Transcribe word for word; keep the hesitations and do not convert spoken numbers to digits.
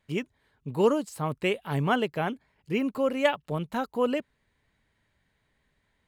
ᱜᱚᱨᱚᱡᱽ ᱥᱟᱶᱛᱮ ᱟᱭᱢᱟ ᱞᱮᱠᱟᱱ ᱨᱤᱱ ᱠᱚ ᱨᱮᱭᱟᱜ ᱯᱚᱱᱛᱷᱟ ᱠᱚ ᱞᱮ